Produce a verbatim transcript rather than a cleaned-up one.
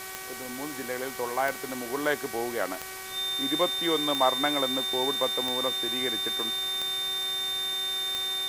മൂന്ന് ജില്ലകളിൽ തൊള്ളായിരത്തിന് മുകളിലേക്ക് പോവുകയാണ്. ഇരുപത്തിയൊന്ന് മരണങ്ങൾ ഇന്ന് കോവിഡ് പത്തൊമ്പത് മൂലം സ്ഥിരീകരിച്ചിട്ടുണ്ട്.